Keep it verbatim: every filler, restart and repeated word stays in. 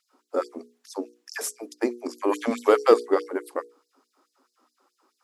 Ähm, so Essen, Trinken, es wird auch Rapper sogar mit dem